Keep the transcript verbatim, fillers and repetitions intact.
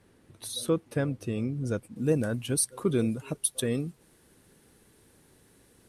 So tempting that Lena just couldn't abstain.